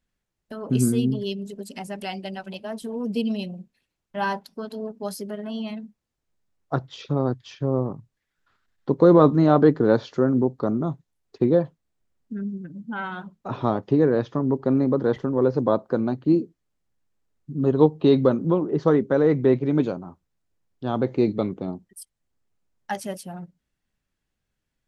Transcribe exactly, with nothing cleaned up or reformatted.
तो हम्म। इसीलिए मुझे कुछ ऐसा प्लान करना पड़ेगा जो दिन में हो। रात को तो पॉसिबल नहीं है। अच्छा अच्छा, तो कोई बात नहीं, आप एक रेस्टोरेंट बुक करना, ठीक है। हम्म, हाँ। हाँ ठीक है, रेस्टोरेंट बुक करने के बाद रेस्टोरेंट वाले से बात करना कि मेरे को केक बन वो सॉरी, पहले एक बेकरी में जाना जहाँ पे केक बनते हैं। अच्छा अच्छा।